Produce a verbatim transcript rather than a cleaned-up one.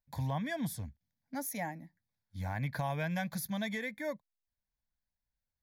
Kullanmıyor musun? Nasıl yani? Yani kahvenden kısmına gerek yok.